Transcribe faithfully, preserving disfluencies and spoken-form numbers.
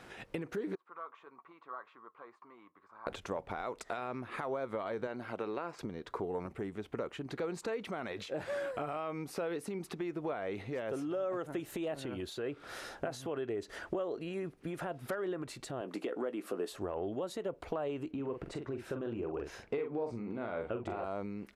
In a previous production, Peter actually replaced me because I had to drop out. Um, however, I then had a last-minute call on a previous production to go and stage manage. um, so it seems to be the way, yes. The lure of the theatre, yeah. You see. That's what it is. Well, you, you've had very limited time to get ready for this role. Was it a play that you were particularly familiar with? It wasn't, no. Oh, dear. Um,